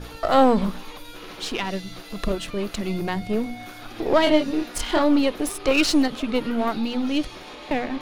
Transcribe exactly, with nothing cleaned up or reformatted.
Oh, she added reproachfully, turning to Matthew. Why didn't you tell me at the station that you didn't want me? Leave her.